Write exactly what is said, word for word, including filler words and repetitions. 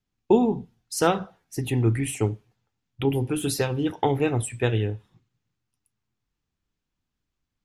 Oh! ça, c'est une locution, dont on peut se servir envers un supérieur.